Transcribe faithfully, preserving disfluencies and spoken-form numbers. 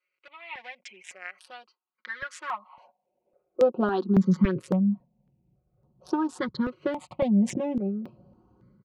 "The boy I went to, sir, said, 'Go yourself,'" replied Missus Hanson. "So I set off first thing this morning."